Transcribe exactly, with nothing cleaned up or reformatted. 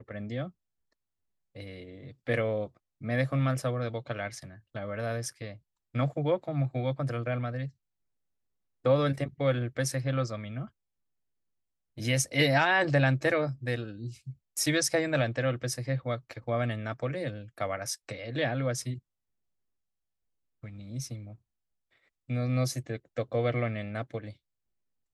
sorprendió, eh, pero me dejó un mal sabor de boca el Arsenal. La verdad es que no jugó como jugó contra el Real Madrid. Todo el tiempo el P S G los dominó. Y es, eh, ah, el delantero del... Si ves que hay un delantero del P S G jua- que jugaba en el Napoli, el Kvaratskhelia, algo así. Buenísimo. No, no sé si te tocó verlo en el Napoli.